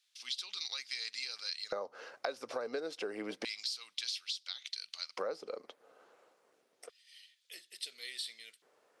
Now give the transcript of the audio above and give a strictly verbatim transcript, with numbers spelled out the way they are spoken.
we still didn't like the idea that, you know, as the prime minister, he was being so disrespected by the president. It's amazing.